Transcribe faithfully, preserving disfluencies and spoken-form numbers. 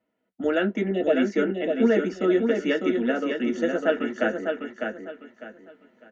Mulan tiene una aparición en un episodio especial titulado Princesas al Rescate.